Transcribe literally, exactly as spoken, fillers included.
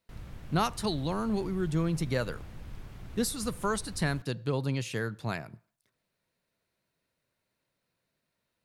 not to learn what we were doing together. This was the first attempt at building a shared plan.